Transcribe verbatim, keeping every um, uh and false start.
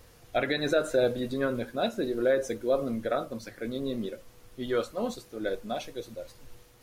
Организация Объединенных Наций является главным гарантом сохранения мира; ее основу составляют наши государства.